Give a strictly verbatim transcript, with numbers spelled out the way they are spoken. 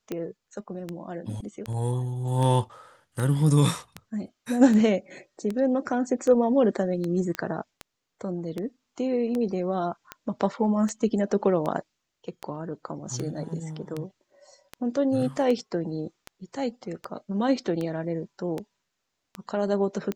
っていう側面もあるんですよ。ああ、なるほど。はい。なので、自分の関節を守るために自ら飛んでるっていう意味では、まあ、パフォーマンス的なところは結構あるかもしれないですけど、本当に痛い人に、痛いというか、上手い人にやられると、体ごと吹っ